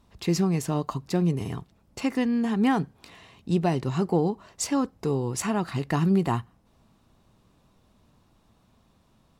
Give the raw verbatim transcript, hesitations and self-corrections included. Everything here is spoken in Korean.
죄송해서 걱정이네요. 퇴근하면 이발도 하고 새 옷도 사러 갈까 합니다.